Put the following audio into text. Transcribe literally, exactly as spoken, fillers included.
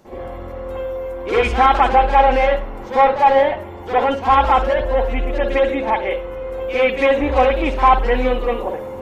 এই সাপ আসার কারণে সরকারে যখন সাপ আসে প্রকৃতিতে বেজি থাকে, এই বেজি করে কি সাপ নিয়ন্ত্রণ করে।